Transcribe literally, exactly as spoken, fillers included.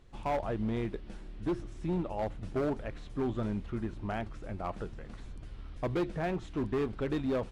how I made this scene of boat explosion in three ds Max and After Effects. A big thanks to Dave Cadilia